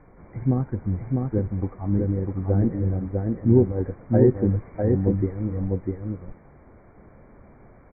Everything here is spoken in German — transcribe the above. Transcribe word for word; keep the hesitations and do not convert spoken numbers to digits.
Ich mag es nicht, ich mag es nicht, Programme mehr Design ändern, sein, nur weil das alte, das alte, modern, ja modern wird.